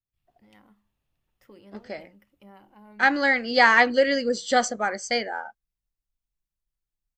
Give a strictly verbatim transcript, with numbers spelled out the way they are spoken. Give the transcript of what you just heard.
Yeah, cool. You know, Okay. think. Yeah. Um. I'm learning. Yeah, I literally was just about to say that.